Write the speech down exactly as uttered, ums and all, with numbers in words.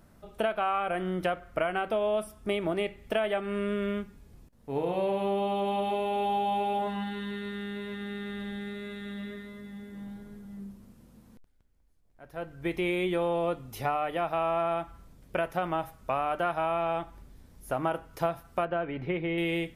पुत्रकारञ्च प्रणतोऽस्मि मुनित्रयम् ॐ अथ द्वितीयोऽध्यायः प्रथमः पादः समर्थः पदविधिः